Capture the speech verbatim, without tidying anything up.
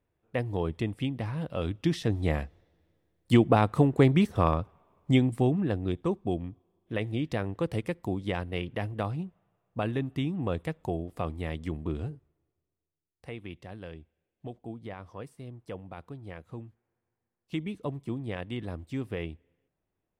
đang ngồi trên phiến đá ở trước sân nhà. Dù bà không quen biết họ, nhưng vốn là người tốt bụng, lại nghĩ rằng có thể các cụ già này đang đói. Bà lên tiếng mời các cụ vào nhà dùng bữa. Thay vì trả lời, một cụ già hỏi xem chồng bà có nhà không. Khi biết ông chủ nhà đi làm chưa về,